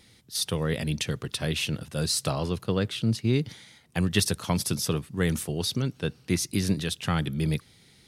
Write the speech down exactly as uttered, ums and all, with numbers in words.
story and interpretation of those styles of collections here, and just a constant sort of reinforcement that this isn't just trying to mimic